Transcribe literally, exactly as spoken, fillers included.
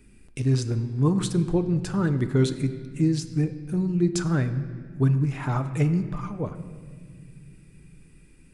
It is the most important time because it is the only time when we have any power.